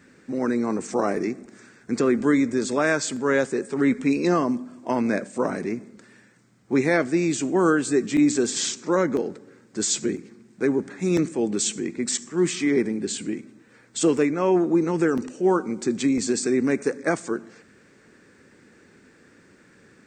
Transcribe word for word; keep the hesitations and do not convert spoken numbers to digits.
morning on a Friday until he breathed his last breath at three p.m. on that Friday, we have these words that Jesus struggled to speak. They were painful to speak, excruciating to speak. So they know, we know they're important to Jesus, that he make the effort